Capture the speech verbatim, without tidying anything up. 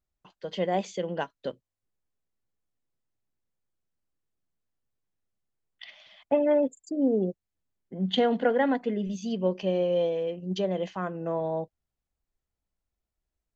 c'è da essere un gatto. Eh sì, c'è un programma televisivo che in genere fanno